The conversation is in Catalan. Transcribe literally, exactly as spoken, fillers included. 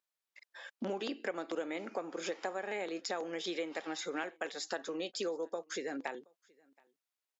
Morí prematurament quan projectava realitzar una gira internacional pels Estats Units i Europa Occidental.